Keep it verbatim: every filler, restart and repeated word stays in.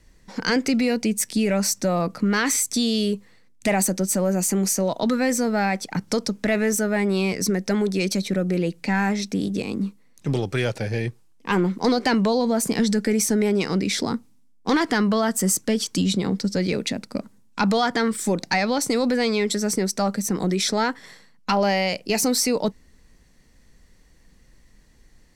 antibiotický roztok, masti, teraz sa to celé zase muselo obväzovať a toto preväzovanie sme tomu dieťaťu robili každý deň. To bolo prijaté, hej? Áno, ono tam bolo vlastne až dokedy som ja neodišla. Ona tam bola cez päť týždňov, toto dievčatko. A bola tam furt. A ja vlastne vôbec ani neviem, čo sa s ňou stalo, keď som odišla, ale ja som si ju od